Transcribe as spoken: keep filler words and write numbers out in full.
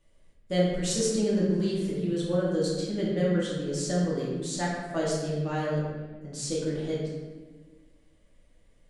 Then, persisting in the belief that he was one of those timid members of the assembly who sacrificed the inviolate and sacred head